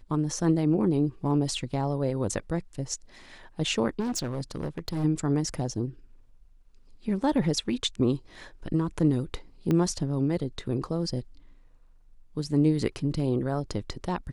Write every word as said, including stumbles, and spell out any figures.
On the Sunday morning, while Mister Galloway was at breakfast, a short answer was delivered to him from his cousin. "Your letter has reached me, but not the note. You must have omitted to enclose it," was the news it contained relative to that